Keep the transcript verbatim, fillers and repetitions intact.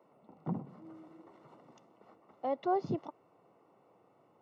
Euh, toi aussi, prends.